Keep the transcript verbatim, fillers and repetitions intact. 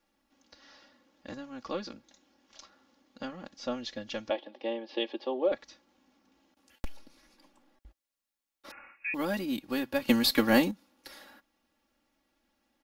And then I'm going to close them. Alright, so I'm just going to jump back into the game and see if it's all worked. Righty, we're back in Risk of Rain.